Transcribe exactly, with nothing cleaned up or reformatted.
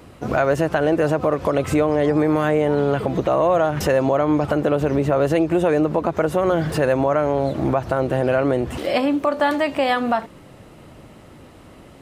A veces están lentos, o sea, por conexión ellos mismos ahí en las computadoras, se demoran bastante los servicios, a veces incluso habiendo pocas personas se demoran bastante generalmente. Es importante que ambas